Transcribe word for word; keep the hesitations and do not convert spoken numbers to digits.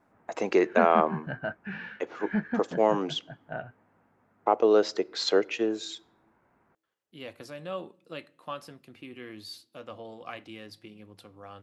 I think it um, it performs probabilistic searches. Yeah, because I know like quantum computers, uh, the whole idea is being able to run